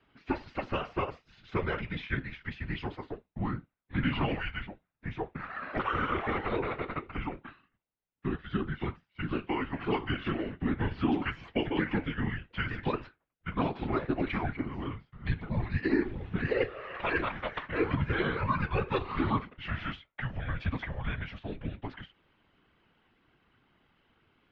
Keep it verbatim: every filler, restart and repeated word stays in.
Ça, ça, ça, ça, ça m'est arrivé chez des, chez des gens, ça sent. Ouais. Mais des gens, oui, des gens. Des gens. Des gens. T'as réfléchi à des potes. C'est vrai, par exemple, des gens. Ouais, des gens. On précise pas par quelle catégorie. Des potes. Des potes, ouais, ok, ok, ouais. Des potes. Je veux juste que vous me le dites parce que vous l'aimez, je sens bon parce que...